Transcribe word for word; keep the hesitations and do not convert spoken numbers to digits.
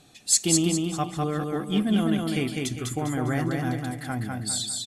skinny, popular, or even known a cape to perform a random act of kindness.